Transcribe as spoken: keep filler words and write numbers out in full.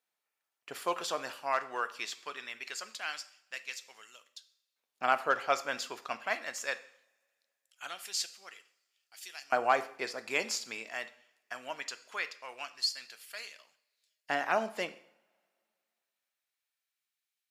to focus on the hard work he's putting in, because sometimes that gets overlooked. And I've heard husbands who've complained and said, I don't feel supported. I feel like my wife is against me and, and want me to quit or want this thing to fail. And I don't think